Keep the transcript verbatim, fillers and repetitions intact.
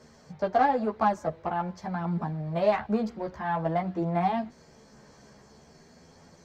สตราอายุแปดสิบสามชนะมันเนี่ยมีชมุทาเวลันติน่า